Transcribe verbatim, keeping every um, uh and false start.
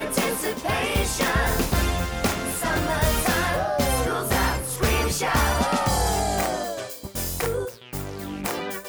Anticipation. Summertime. School's out. Scream, shout.